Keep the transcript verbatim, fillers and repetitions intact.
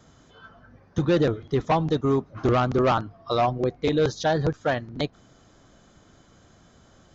Together they formed the group Duran Duran along with Taylor's childhood friend Nick.